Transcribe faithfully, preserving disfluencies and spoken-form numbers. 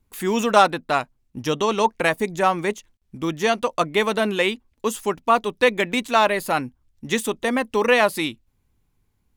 Fuse ਉਡਾ ਦਿੱਤਾ ਜਦੋਂ ਲੋਕ ਟ੍ਰੈਫਿਕ ਜਾਮ ਵਿੱਚ ਦੂਜਿਆਂ ਤੋਂ ਅੱਗੇ ਵਧਣ ਲਈ ਉਸ ਫੁੱਟਪਾਥ ਉੱਤੇ ਗੱਡੀ ਚਲਾ ਰਹੇ ਸਨ ਜਿਸ ਉੱਤੇ ਮੈਂ ਤੁਰ ਰਿਹਾ ਸੀ।